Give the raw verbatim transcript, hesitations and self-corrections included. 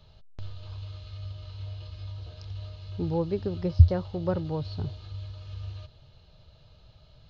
бобик в гостях у барбоса